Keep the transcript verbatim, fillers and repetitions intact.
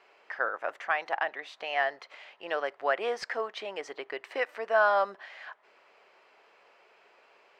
curve of trying to understand, you know, like what is coaching? Is it a good fit for them?